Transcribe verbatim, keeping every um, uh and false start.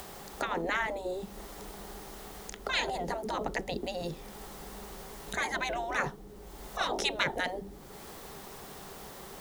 ก่อนหน้านี้ก็ยังเห็นทำตัวปกติดีใครจะไปรู้ล่ะว่าเอาคลิปแบบนั้น